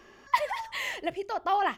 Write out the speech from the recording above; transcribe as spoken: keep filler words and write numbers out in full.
แล้วพี่โตโต้ล่ะ